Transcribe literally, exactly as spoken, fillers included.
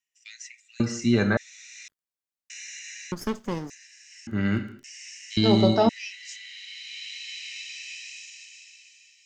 Influencia, né? Com certeza. Uhum. E... Não, total.